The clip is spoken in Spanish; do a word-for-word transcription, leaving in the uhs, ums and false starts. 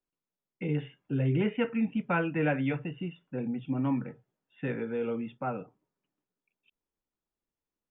Es la iglesia principal de la diócesis del mismo nombre, sede del obispado.